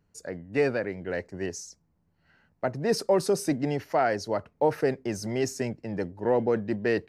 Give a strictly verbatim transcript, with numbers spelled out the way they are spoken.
a gathering like this. But this also signifies what often is missing in the global debate